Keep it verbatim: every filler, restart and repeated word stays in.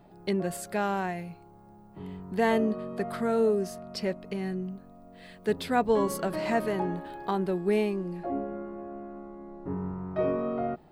in the sky. Then the crows tip in, the troubles of heaven on the wing.